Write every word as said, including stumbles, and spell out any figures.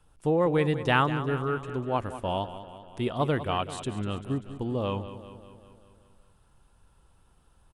Thor waded down the river to the waterfall. The other gods stood in a group below.